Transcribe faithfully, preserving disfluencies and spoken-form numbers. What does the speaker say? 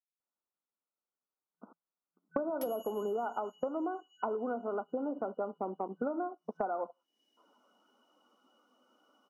Fuera de la comunidad autónoma, algunas relaciones alcanzan Pamplona o Zaragoza.